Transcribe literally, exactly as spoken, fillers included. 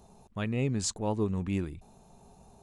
My name is Squaldo Nobili.